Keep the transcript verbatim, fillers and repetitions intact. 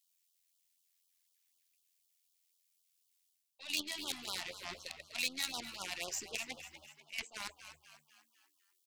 Polignano a mare forse, Polignano a mare, sicuramente esatto.